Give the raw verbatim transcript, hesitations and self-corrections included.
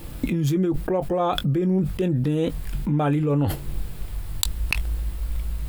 Nzeme klɔkla benu tɛndɛn Mali lɔnɔ.